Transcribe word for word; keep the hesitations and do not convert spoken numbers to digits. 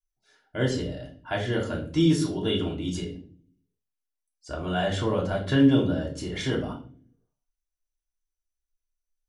而且还是很低俗的一种理解。咱们来说说它真正的解释吧。